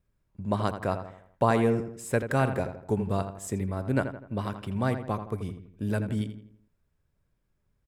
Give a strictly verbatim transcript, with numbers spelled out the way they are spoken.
ꯃꯍꯥꯛꯀ ꯄꯥꯌꯜ ꯁꯔꯀꯥꯔꯒ ꯀꯨꯝꯕ ꯁꯤꯅꯦꯃꯥꯗꯨꯅ ꯃꯍꯥꯛꯀꯤ ꯃꯥꯏꯄꯥꯛꯄꯒꯤ ꯂꯝꯕꯤ